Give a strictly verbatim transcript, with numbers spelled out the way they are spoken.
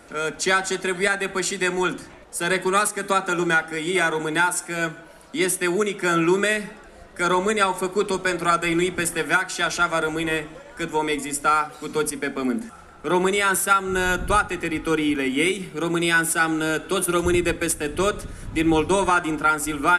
ceea ce trebuia depășit de mult. Să recunoască toată lumea că I A românească este unică în lume, că românii au făcut-o pentru a dăinui peste veac și așa va rămâne cât vom exista cu toții pe pământ. România înseamnă toate teritoriile ei, România înseamnă toți românii de peste tot, din Moldova, din Transilvania.